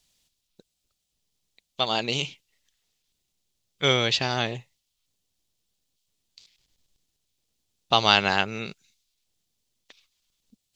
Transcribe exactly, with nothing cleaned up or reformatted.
ประมาณนี้เออใช่ประมาณนั้น